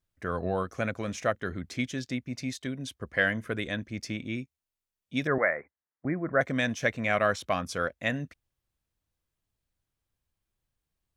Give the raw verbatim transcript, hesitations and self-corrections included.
or clinical instructor who teaches D P T students preparing for the N P T E? Either way, we would recommend checking out our sponsor, N P T E.